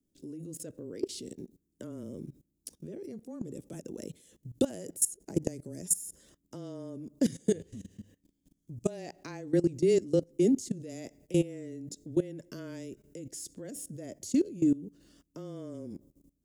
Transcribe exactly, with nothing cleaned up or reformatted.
legal separation. Um, very informative, by the way. But I digress. Um, but I really did look into that. And when I expressed that to you, um,